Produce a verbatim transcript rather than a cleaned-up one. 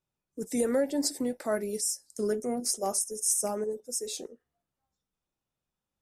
With the emergence of new parties, the Liberals lost its dominant position.